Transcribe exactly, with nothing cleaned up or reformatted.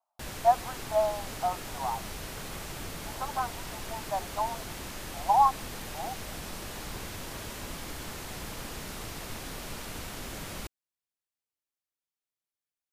every day of your life. And sometimes you can think that it's only lost people.